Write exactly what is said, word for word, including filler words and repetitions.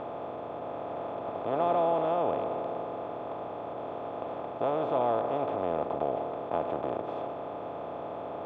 You're not all-knowing. Those are incommunicable attributes.